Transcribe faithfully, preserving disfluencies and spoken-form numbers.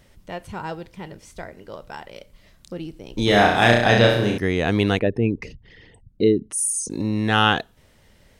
That's how I would kind of start and go about it. What do you think? Yeah, I, I definitely agree. I mean, like, I think it's not